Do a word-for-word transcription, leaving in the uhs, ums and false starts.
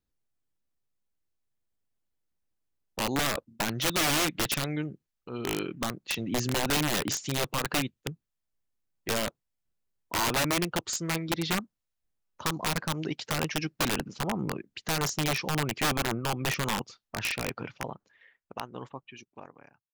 Valla bence de abi geçen gün e, ben şimdi İzmir'deyim ya, İstinye Park'a gittim. Ya A V M'nin kapısından gireceğim. Tam arkamda iki tane çocuk belirdi, tamam mı? Bir tanesinin yaşı on on iki, öbürünün on beş on altı aşağı yukarı falan. Benden ufak çocuklar bayağı.